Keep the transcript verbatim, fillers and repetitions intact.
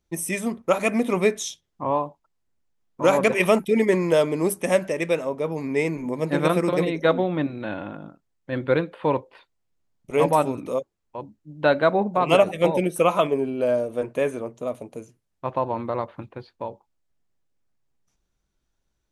السيزون راح جاب متروفيتش. اه. راح اه، جاب ده ايفان توني من من ويست هام تقريبا، او جابه منين؟ وايفان توني ده ايفان فيرود جامد توني جابه قوي. من آه، من برنتفورد. برينتفورد طبعا. اه. ده جابه بعد انا اعرف ايفان الإصابة. توني بصراحه من الفانتازي، لو انت بتلعب فانتازي. اه طبعا بلعب فانتاسي طبعا.